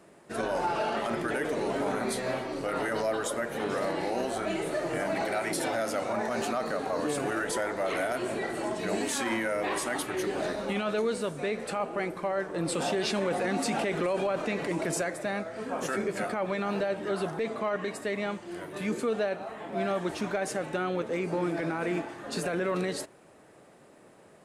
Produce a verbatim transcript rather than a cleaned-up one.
Unpredictable opponents, but we have a lot of respect for uh, Rolls, and, and Gennady still has that one-punch knockout power, so we were excited about that. And, you know, we'll see uh, what's next for Triple G. You know, there was a big top-ranked card in association with M T K Global, I think, in Kazakhstan. Sure, if you, if yeah. you caught wind on that, it was a big card, big stadium. Yeah. Do you feel that, you know, what you guys have done with Abel and Gennady, just that little niche?